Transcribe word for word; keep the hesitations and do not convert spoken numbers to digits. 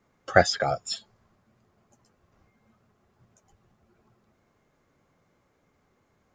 Prescott's.